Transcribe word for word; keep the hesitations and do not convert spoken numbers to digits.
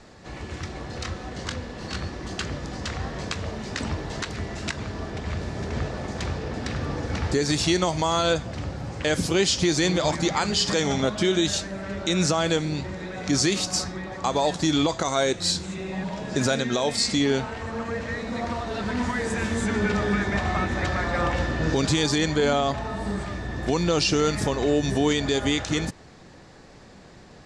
Der sich hier nochmal erfrischt. Hier sehen wir auch die Anstrengung natürlich in seinem Gesicht, aber auch die Lockerheit in seinem Laufstil. Und hier sehen wir wunderschön von oben, wohin der Weg hin